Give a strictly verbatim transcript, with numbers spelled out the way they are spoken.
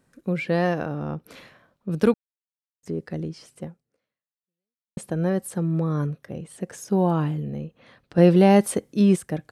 уже э, в другом количестве. Становится манкой, сексуальной, появляется искорка.